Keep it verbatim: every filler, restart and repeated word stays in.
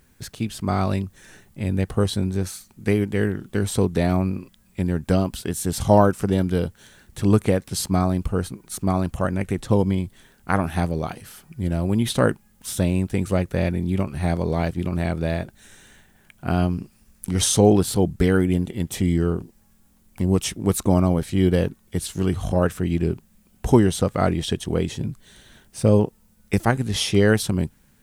just keep smiling, and that person just they they're they're so down in their dumps. It's just hard for them to to look at the smiling person, smiling part. And like they told me, I don't have a life. You know, when you start saying things like that, and you don't have a life, you don't have that. Um, your soul is so buried in, into your in what's what's going on with you that it's really hard for you to pull yourself out of your situation. So if I could just share some